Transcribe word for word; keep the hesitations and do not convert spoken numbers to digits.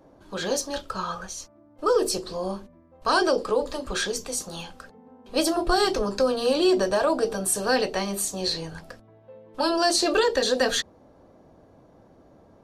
Уже смеркалось. Было тепло. Падал крупный пушистый снег. Видимо, поэтому Тоня и Лида дорогой танцевали танец снежинок. Мой младший брат, ожидавший